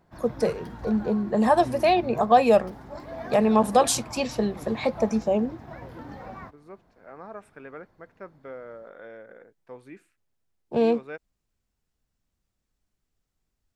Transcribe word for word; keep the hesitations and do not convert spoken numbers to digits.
كنت ال ال الهدف بتاعي اني اغير، يعني ما افضلش كتير في ال- في الحتة دي، فاهمني؟ بالظبط. انا اعرف، خلي بالك، مكتب آه، آه، توظيف، في امم. وظائف